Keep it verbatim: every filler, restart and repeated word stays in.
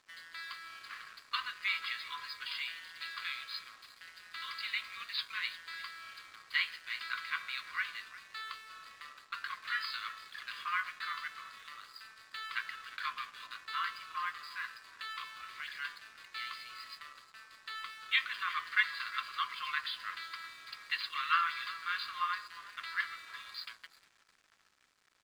Other features on this machine includes multilingual display, database that can be upgraded, a compressor with a high recovery performance that can recover more than ninety-five percent of refrigerant in the A C system. You can have a printer as an optional extra. This will allow you to personalize and print reports